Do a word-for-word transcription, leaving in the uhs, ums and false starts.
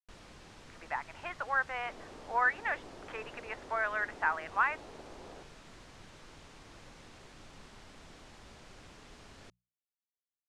could be back in his orbit, or, you know, Katie could be a spoiler to Sally and Wyatt.